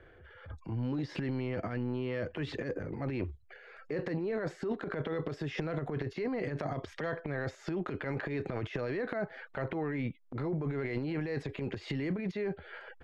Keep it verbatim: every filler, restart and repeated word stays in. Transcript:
мыслями, а не... То есть, смотри, это не рассылка, которая посвящена какой-то теме, это абстрактная рассылка конкретного человека, который, грубо говоря, не является каким-то селебрити,